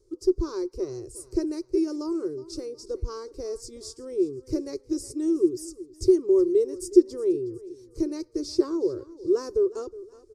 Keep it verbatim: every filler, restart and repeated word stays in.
To podcasts. Connect the alarm. Change the podcast you stream. Connect the snooze. ten more minutes to dream. Connect the shower. Lather up